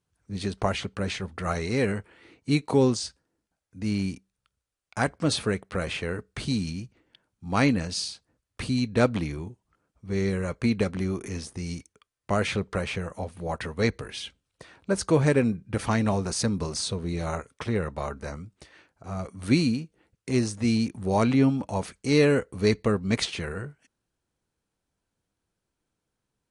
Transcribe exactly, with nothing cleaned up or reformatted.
which is partial pressure of dry air, equals the atmospheric pressure P minus P W, where uh, P W is the partial pressure of water vapors. Let's go ahead and define all the symbols so we are clear about them. Uh, V is the volume of air vapor mixture.